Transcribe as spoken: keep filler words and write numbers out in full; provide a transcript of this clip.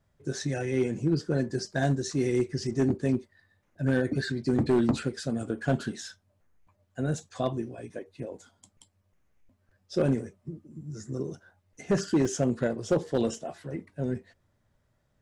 the C I A, and he was going to disband the C I A because he didn't think America should be doing dirty tricks on other countries. And that's probably why he got killed. So anyway, this little history is some crap. It's so full of stuff, right? I mean,